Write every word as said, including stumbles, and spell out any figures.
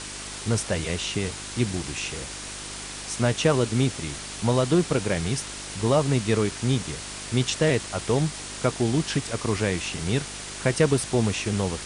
Настоящее и будущее. Сначала Дмитрий, молодой программист, главный герой книги, мечтает о том, как улучшить окружающий мир хотя бы с помощью новых